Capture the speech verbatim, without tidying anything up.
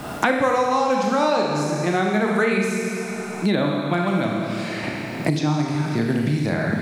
I brought a lot of drugs, and I'm gonna race, you know, my window. And John and Kathy are gonna be there.